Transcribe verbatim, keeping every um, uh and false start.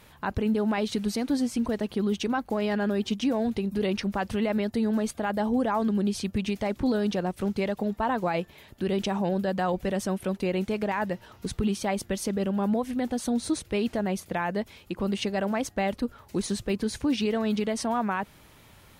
apreendeu mais de duzentos e cinquenta quilos de maconha na noite de ontem durante um patrulhamento em uma estrada rural no município de Itaipulândia, na fronteira com o Paraguai. Durante a ronda da Operação Fronteira Integrada, os policiais perceberam uma movimentação suspeita na estrada e, quando chegaram mais perto, os suspeitos fugiram em direção à mata.